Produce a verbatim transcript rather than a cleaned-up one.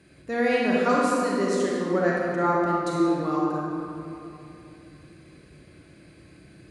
There ain't a house in the district for what I can drop into and welcome.